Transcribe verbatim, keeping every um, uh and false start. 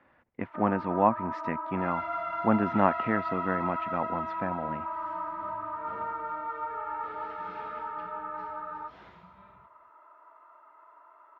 If one is a walking stick, you know, one does not care so very much about one's family.